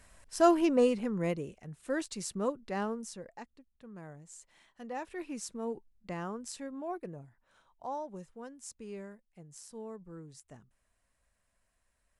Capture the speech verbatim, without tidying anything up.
So he made him ready, and first he smote down Sir Ector de Maris, and after he smote down Sir Morganor, all with one spear, and sore bruised them.